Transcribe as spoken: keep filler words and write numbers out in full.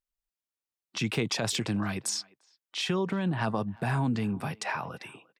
G K Chesterton writes, "Children have abounding vitality.